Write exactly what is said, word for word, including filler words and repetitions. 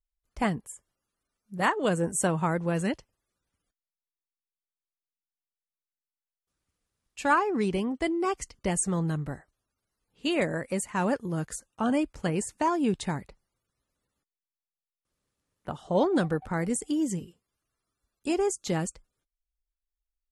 Tense. That wasn't so hard, was it? Try reading the next decimal number. Here is how it looks on a place value chart. The whole number part is easy. It is just